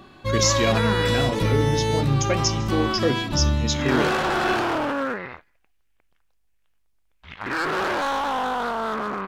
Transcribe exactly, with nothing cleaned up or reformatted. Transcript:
Cristiano Ronaldo has won twenty-four trophies in his career.